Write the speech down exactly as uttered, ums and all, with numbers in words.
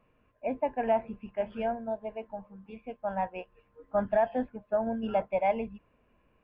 Esta clasificación no debe confundirse con la de contratos que son unilaterales y